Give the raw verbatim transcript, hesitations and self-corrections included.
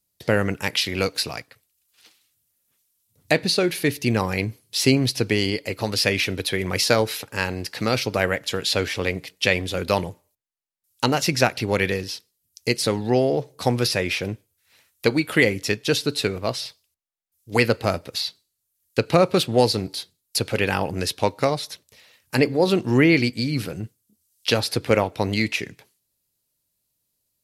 experiment actually looks like. Episode fifty-nine seems to be a conversation between myself and commercial director at Social Link, James O'Donnell. And that's exactly what it is. It's a raw conversation that we created, just the two of us, with a purpose. The purpose wasn't to put it out on this podcast, and it wasn't really even just to put up on YouTube.